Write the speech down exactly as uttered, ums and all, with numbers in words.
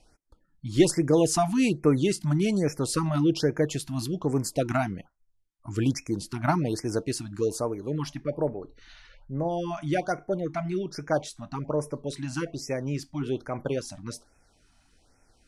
Если голосовые, то есть мнение, что самое лучшее качество звука в Инстаграме. В личке Инстаграма, если записывать голосовые. Вы можете попробовать. Но я как понял, там не лучше качество. Там просто после записи они используют компрессор.